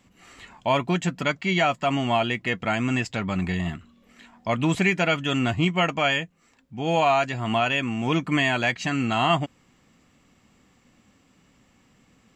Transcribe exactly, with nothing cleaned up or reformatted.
और कुछ तरक्की याफ्ता ममालिक के प्राइम मिनिस्टर बन गए हैं, और दूसरी तरफ जो नहीं पढ़ पाए वो आज हमारे मुल्क में इलेक्शन ना हो